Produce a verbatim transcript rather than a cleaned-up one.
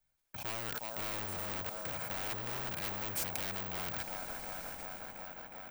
part of the problem, and once again I'm not